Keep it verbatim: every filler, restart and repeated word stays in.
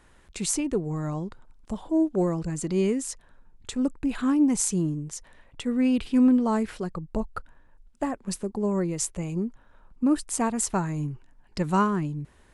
to see the world, the whole world as it is, to look behind the scenes, to read human life like a book, that was the glorious thing, most satisfying, divine.